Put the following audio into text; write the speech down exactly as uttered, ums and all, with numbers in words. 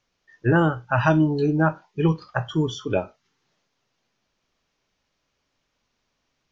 L'un à Hämeenlinna et l'autre à Tuusula.